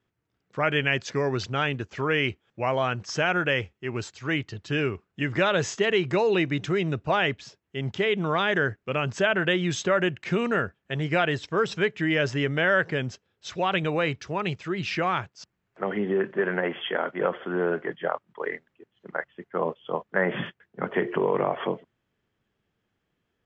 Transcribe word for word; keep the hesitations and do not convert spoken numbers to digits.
Friday night score was nine to three, while on Saturday it was three to two. You've got a steady goalie between the pipes in Caden Ryder, but on Saturday you started Cooner, and he got his first victory as the Americans, swatting away twenty-three shots. No, he did, did a nice job. He also did a good job playing against New Mexico, so nice, you know, take the load off of him.